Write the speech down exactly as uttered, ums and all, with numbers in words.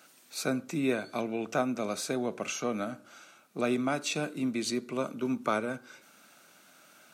Sentia al voltant de la seua persona la imatge invisible d'un pare